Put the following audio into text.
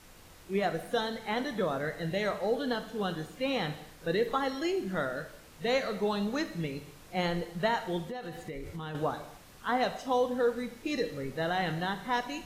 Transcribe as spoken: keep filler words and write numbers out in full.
We have a son and a daughter, and they are old enough to understand, but if I leave her, they are going with me, and that will devastate my wife. I have told her repeatedly that I am not happy